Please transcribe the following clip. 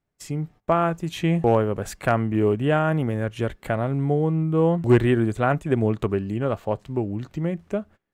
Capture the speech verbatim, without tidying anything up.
simpatici. Poi vabbè, scambio di anime, energia arcana al mondo, guerriero di Atlantide, molto bellino, da Fotbo Ultimate.